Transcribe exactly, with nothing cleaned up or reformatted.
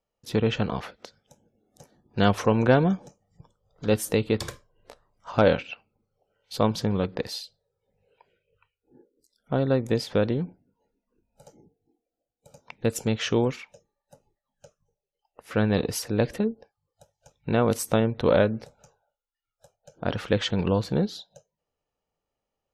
saturation of it. Now from gamma, let's take it higher, something like this. I like this value. Let's make sure Fresnel is selected. Now it's time to add a reflection glossiness.